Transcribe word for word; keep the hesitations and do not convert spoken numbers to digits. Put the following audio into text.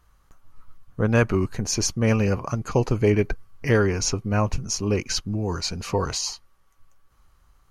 Ranebou consists mainly of uncultivated areas of mountains, lakes, moors and forests.